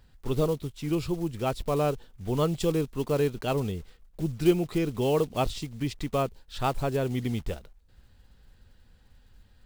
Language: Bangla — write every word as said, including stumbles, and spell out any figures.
প্রধানত চিরসবুজ গাছপালার বনাঞ্চলের প্রকারের কারণে কুদ্রেমুখের গড় বার্ষিক বৃষ্টিপাত সাত হাজার মিলিমিটার।